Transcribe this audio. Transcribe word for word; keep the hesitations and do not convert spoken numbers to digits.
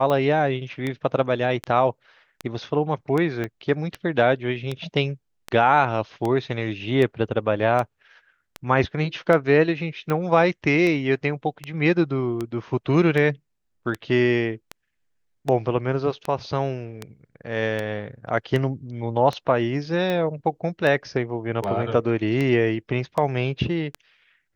fala aí, ah, a gente vive para trabalhar e tal. E você falou uma coisa que é muito verdade. Hoje a gente tem garra, força, energia para trabalhar, mas quando a gente ficar velho, a gente não vai ter. E eu tenho um pouco de medo do, do futuro, né? Porque, bom, pelo menos a situação é, aqui no, no nosso país é um pouco complexa envolvendo Claro. aposentadoria e principalmente.